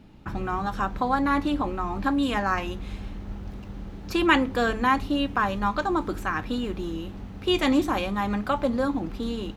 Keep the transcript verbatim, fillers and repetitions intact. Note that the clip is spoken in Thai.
ของน้องนะคะเพราะว่าหน้าที่ของน้องถ้ามีอะไรที่มันเกินหน้าที่ไปน้องก็ต้องมาปรึกษาพี่อยู่ดีพี่จะนิสัยยังไงมันก็เป็นเรื่องของพี่